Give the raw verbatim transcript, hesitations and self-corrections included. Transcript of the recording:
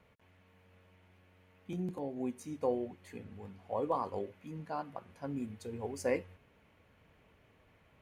邊個會知道屯門海華路邊間雲吞麵最好食